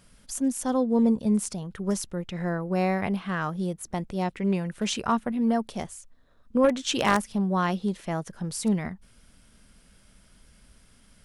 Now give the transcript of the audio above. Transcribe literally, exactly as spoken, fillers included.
Some subtle woman instinct whispered to her where and how he had spent the afternoon, for she offered him no kiss, nor did she ask him why he'd failed to come sooner.